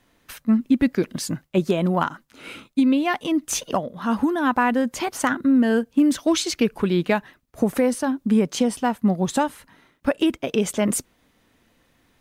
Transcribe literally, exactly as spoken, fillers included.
i begyndelsen af januar. I mere end ti år har hun arbejdet tæt sammen med hendes russiske kollega, professor Vyacheslav Morozov, på et af Estlands